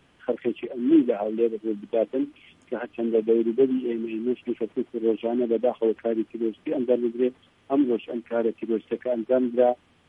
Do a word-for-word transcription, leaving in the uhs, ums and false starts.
خەرخێکی ئەمنی لە هەولێر ڕێبداتن کە هەرچەندە دەوروبەری ئێمە نوشتی فەرسوک ڕۆژانە بەداخەوە کاری تیرۆریستی ئەنجام بدرێت ئەم ڕۆژ ئەم کارە تیرۆریستەکە ئەنجام درا